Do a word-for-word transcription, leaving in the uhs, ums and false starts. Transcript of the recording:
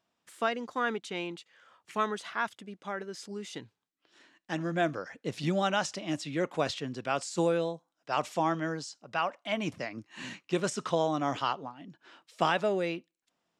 fighting climate change, farmers have to be part of the solution. And remember, if you want us to answer your questions about soil, about farmers, about anything, give us a call on our hotline, five oh eight,